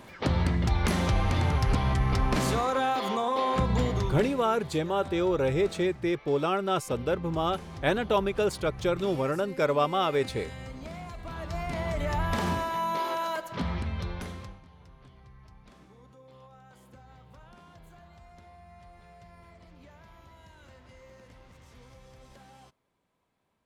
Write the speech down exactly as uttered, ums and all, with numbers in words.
ઘણીવાર જેમાં તેઓ રહે છે તે પોલાણના સંદર્ભમાં એનાટોમિકલ સ્ટ્રક્ચરનું વર્ણન કરવામાં આવે છે.